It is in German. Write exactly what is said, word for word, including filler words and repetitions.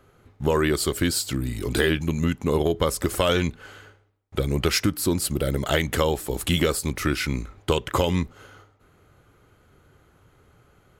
Warriors of History und Helden und Mythen Europas gefallen, dann unterstütze uns mit einem Einkauf auf gigas nutrition punkt com.